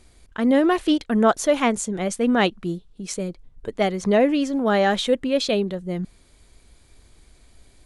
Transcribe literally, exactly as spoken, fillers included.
"I know my feet are not so handsome as they might be," he said, "but that is no reason why I should be ashamed of them."